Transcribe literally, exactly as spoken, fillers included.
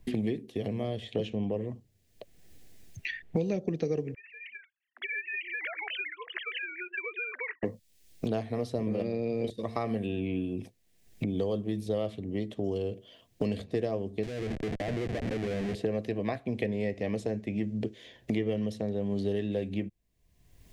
في البيت يعني ما اشتراش من بره. والله كل تجارب الب- لا احنا مثلا ب- آه بصراحة اعمل اللي هو البيتزا بقى في البيت و... ونخترع وكده بيبقى بيبقى حلو يعني، بس لما تبقى معاك إمكانيات يعني مثلا تجيب جبن مثلا زي موزاريلا، تجيب